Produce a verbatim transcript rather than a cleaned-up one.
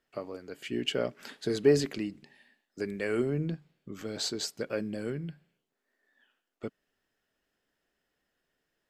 probably in the future. So it's basically the known versus the unknown. But